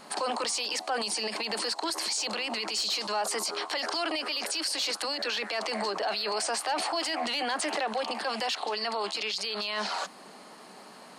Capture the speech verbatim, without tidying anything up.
В конкурсе исполнительных видов искусств «Сибры-две тысячи двадцать». Фольклорный коллектив существует уже пятый год, а в его состав входят двенадцать работников дошкольного учреждения.